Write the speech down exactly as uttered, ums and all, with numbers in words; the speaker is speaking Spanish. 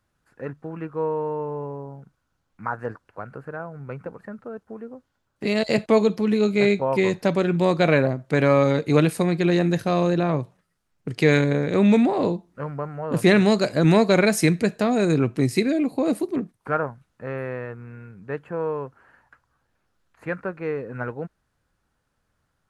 el público, más del, ¿cuánto será? ¿Un veinte por ciento del público? Sí, es poco el público Es que, que poco. está por el modo carrera, pero igual es fome que lo hayan dejado de lado, porque es un buen modo. Es un buen Al modo, final el sí. modo, ca- el modo carrera siempre estaba desde los principios de los juegos de fútbol. Claro. eh, de hecho, siento que en algún